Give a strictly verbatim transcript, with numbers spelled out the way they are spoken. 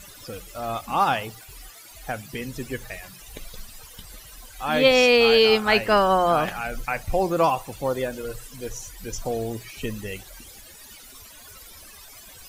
So, uh, I have been to Japan. I, Yay, I, I, Michael! I, I, I pulled it off before the end of this this this whole shindig.